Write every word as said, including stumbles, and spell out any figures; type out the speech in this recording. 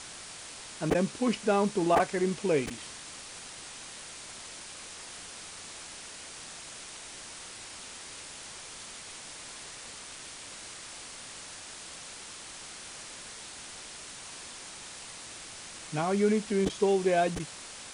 and then push down to lock it in place. Now you need to install the